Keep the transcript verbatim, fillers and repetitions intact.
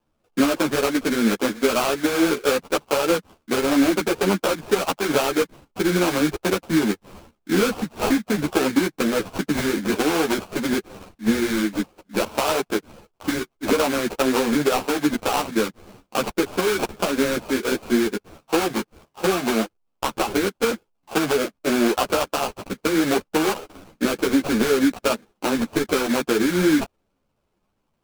não é considerado crime, é considerado é, fora do regulamento, a pessoa não pode ser acusada criminalmente por aquilo. E esse tipo de conduta, né, esse tipo de, de roubo, esse tipo de, de, de, de assalto, que geralmente está envolvido em roubo de carga, as pessoas que fazem esse, esse roubo, roubam a carreta, roubam o, aquela parte que tem o motor, né, que a gente vê ali que tá, onde fica o motorista,